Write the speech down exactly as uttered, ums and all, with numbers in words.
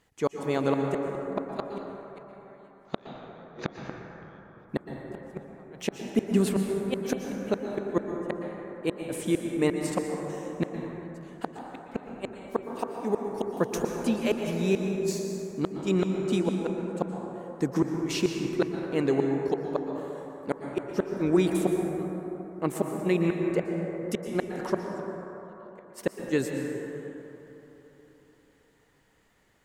Joins me on the line. Videos from in a few minutes time. For twenty-eight years, nineteen ninety-one, the group ship played in the World Cup. In week four, unfortunately, didn't make the crowd stages.